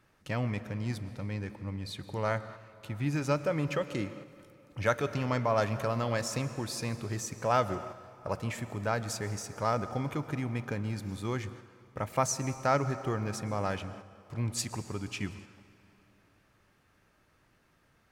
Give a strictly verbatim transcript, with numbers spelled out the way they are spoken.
que é um mecanismo também da economia circular, que visa exatamente, ok, já que eu tenho uma embalagem que ela não é cem por cento reciclável, ela tem dificuldade de ser reciclada, como que eu crio mecanismos hoje para facilitar o retorno dessa embalagem para um ciclo produtivo?